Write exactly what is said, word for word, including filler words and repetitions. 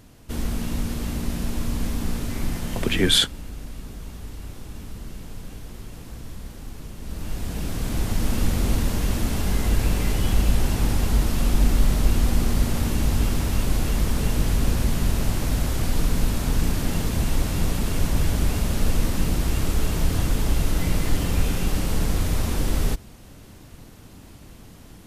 Apple juice.